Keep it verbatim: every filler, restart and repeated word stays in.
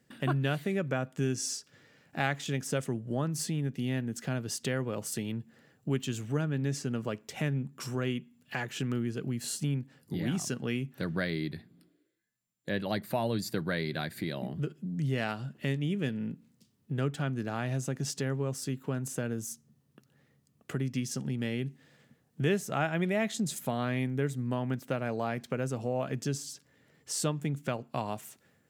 And nothing about this action except for one scene at the end. It's kind of a stairwell scene, which is reminiscent of like ten great action movies that we've seen yeah. recently. The Raid. It like follows The Raid, I feel. The, yeah. And even No Time to Die has like a stairwell sequence that is pretty decently made. This, I, I mean, the action's fine. There's moments that I liked, but as a whole, it just, something felt off.